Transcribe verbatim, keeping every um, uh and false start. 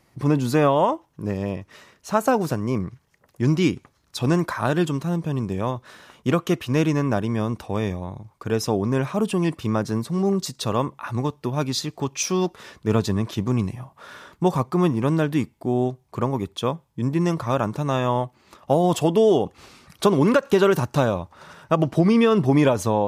보내주세요. 네. 사사구사님, 윤디, 저는 가을을 좀 타는 편인데요. 이렇게 비 내리는 날이면 더해요. 그래서 오늘 하루 종일 비 맞은 송뭉치처럼 아무것도 하기 싫고 축 늘어지는 기분이네요. 뭐 가끔은 이런 날도 있고 그런 거겠죠? 윤디는 가을 안 타나요? 어, 저도, 전 온갖 계절을 다 타요. 뭐 봄이면 봄이라서,